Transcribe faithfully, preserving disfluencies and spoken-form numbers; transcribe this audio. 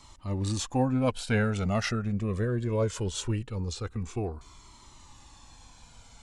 I was escorted upstairs and ushered into a very delightful suite on the second floor.